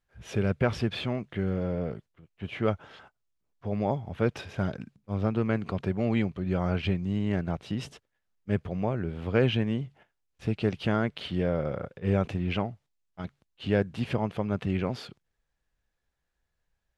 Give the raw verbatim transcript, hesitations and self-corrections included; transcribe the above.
C'est la perception que, que tu as. Pour moi, en fait, c'est un- dans un domaine, quand tu es bon, oui, on peut dire un génie, un artiste, mais pour moi, le vrai génie, c'est quelqu'un qui euh, est intelligent, hein, qui a différentes formes d'intelligence.